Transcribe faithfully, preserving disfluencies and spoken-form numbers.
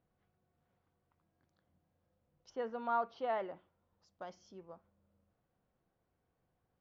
все замолчали спасибо